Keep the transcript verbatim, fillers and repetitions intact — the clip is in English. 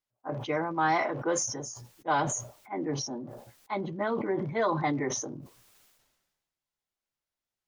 of Jeremiah Augustus Gus Henderson and Mildred Hill Henderson.